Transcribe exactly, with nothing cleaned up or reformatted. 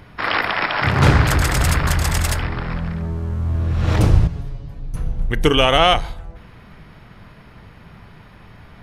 మిత్రులారా,